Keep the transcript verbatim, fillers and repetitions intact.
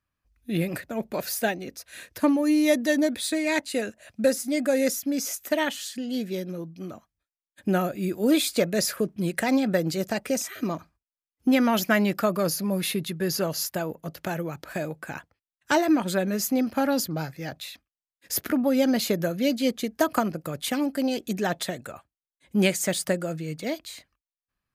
Jęknął powstaniec. To mój jedyny przyjaciel. Bez niego jest mi straszliwie nudno. No i ujście bez hutnika nie będzie takie samo. Nie można nikogo zmusić, by został, odparła Pchełka. Ale możemy z nim porozmawiać. Spróbujemy się dowiedzieć, dokąd go ciągnie i dlaczego. Nie chcesz tego wiedzieć?